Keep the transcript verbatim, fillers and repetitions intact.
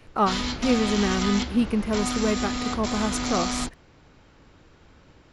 Ah, here is a man, and he can tell us the way back to Copperhouse Cross.